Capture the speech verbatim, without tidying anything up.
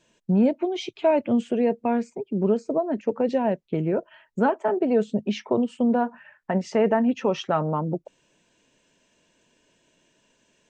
Niye bunu şikayet unsuru yaparsın ki? Burası bana çok acayip geliyor. Zaten biliyorsun iş konusunda hani şeyden hiç hoşlanmam. Bu